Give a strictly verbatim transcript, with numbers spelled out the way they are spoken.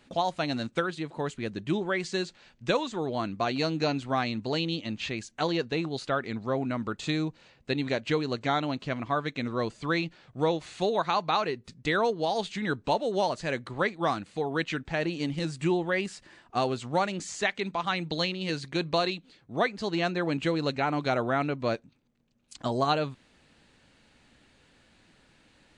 qualifying on then Thursday, of course, we had the dual races. Those were won by Young Guns Ryan Blaney and Chase Elliott. They will start in row number two. Then you've got Joey Logano and Kevin Harvick in row three. Row four, how about it? Darrell Wallace Junior Bubba Wallace had a great run for Richard Petty in his dual race. Uh, was running second behind Blaney, his good buddy, right until the end there when Joey Logano got around him, but a lot of